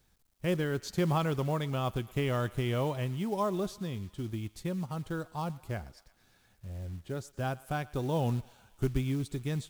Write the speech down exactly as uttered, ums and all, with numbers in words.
Hey there, it's Tim Hunter, the Morning Mouth at K R K O, and you are listening to the Tim Hunter Oddcast. And just that fact alone could be used against